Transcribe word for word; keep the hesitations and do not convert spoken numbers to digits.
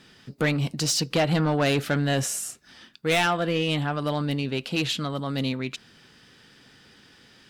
bring, just to get him away from this reality and have a little mini vacation, a little mini retreat.